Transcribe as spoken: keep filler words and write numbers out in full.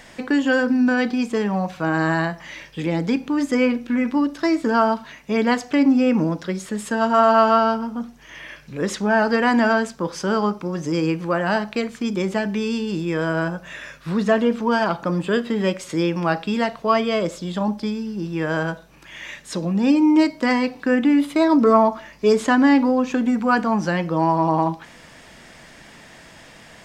Que je me disais enfin, je viens d'épouser le plus beau trésor, et là se plaignait mon triste sort. Le soir de la noce pour se reposer, voilà qu'elle s'y déshabille. Vous allez voir comme je fus vexé, moi qui la croyais si gentille. Son nez n'était que du fer blanc, et sa main gauche du bois dans un gant.